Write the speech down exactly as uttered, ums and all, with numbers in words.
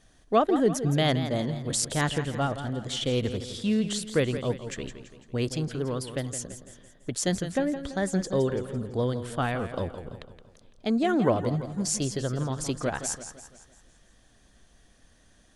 Robin Hood's men, then, were scattered about under the shade of a huge spreading oak tree, waiting for the roast venison, which sent a very pleasant odor from the glowing fire of oak wood. And young Robin was seated on the mossy grass.